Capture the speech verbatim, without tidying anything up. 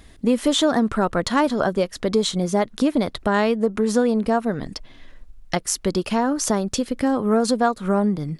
The official and proper title of the expedition is that given it by the Brazilian government, Expedição Científica Roosevelt Rondon.